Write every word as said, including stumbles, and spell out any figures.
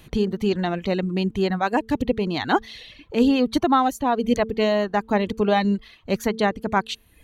තීන්දුව තීරණවලට එළඹෙමින් තියෙන වගක් අපිට පෙනියනවා. එහි උච්චතම අවස්ථාව විදිහට අපිට දක්වන්නට පුළුවන් එක්සත් ජාතික පක්ෂ